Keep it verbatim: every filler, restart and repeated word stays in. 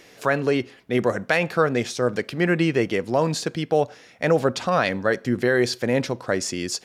friendly neighborhood banker, and they served the community. They gave loans to people. And over time, right, through various financial crises,